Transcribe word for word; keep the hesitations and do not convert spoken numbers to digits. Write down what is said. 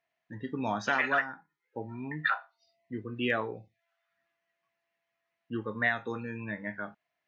อย่างที่คุณหมอทราบว่าผมอยู่คนเดียวอยู่กับแมวตัวนึงอย่างเงี้ยครับ